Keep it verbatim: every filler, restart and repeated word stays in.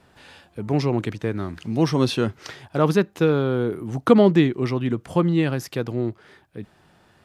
Bonjour mon capitaine. Bonjour monsieur. Alors vous êtes, euh, vous commandez aujourd'hui le premier escadron